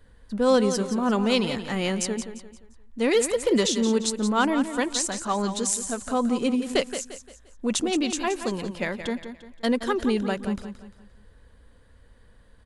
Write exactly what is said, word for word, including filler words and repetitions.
Abilities of monomania, I answered. There is the condition which the modern French psychologists have called the idée fixe, which may be trifling in character, and accompanied by complete...